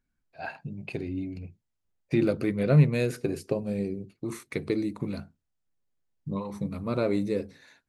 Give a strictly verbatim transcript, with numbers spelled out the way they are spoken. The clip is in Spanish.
Ah, increíble. Sí, la primera a mí me descrestó, me... Uf, qué película. No, fue una maravilla.